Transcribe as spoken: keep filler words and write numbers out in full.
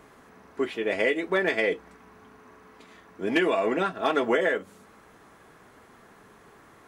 push it ahead, it went ahead. The new owner, unaware of